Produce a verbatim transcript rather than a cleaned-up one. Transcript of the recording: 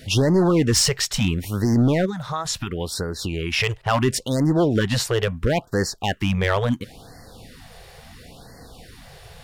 January the sixteenth, the Maryland Hospital Association held its annual legislative breakfast at the Maryland